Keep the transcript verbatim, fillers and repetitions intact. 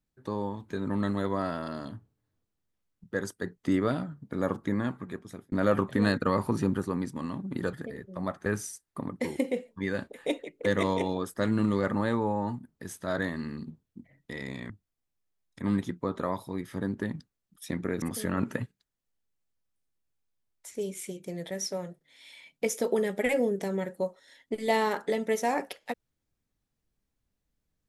to- tener una nueva perspectiva de la rutina, porque pues al final la rutina de trabajo siempre es lo mismo, ¿no? Ir a te- tomar test, comer tu vida, pero estar en un lugar nuevo, estar en, eh, en un equipo de trabajo diferente, siempre es Sí, emocionante. sí, sí, tienes razón. Esto, una pregunta, Marco. La, la empresa